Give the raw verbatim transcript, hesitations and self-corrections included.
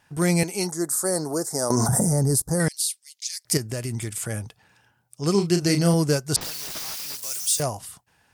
bring an injured friend with him, and his parents rejected that injured friend. Little did they know that the son was talking about himself.